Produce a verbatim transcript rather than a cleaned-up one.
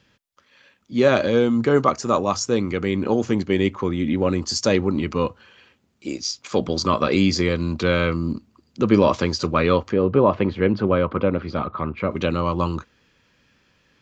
Yeah, um, going back to that last thing, I mean, all things being equal, you, you want him to stay, wouldn't you? But it's football's not that easy, and um, there'll be a lot of things to weigh up. There'll be a lot of things for him to weigh up. I don't know if he's out of contract. We don't know how long